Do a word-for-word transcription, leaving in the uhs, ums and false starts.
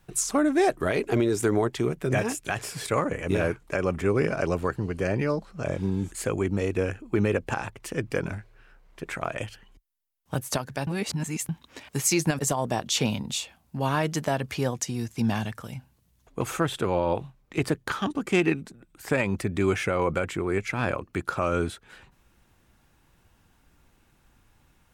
That's sort of it, right? I mean, is there more to it than that's, that? That's the story. I mean, yeah. I, I love Julia. I love working with Daniel. And so we made a we made a pact at dinner to try it. Let's talk about the season. The season is all about change. Why did that appeal to you thematically? Well, first of all, it's a complicated thing to do a show about Julia Child because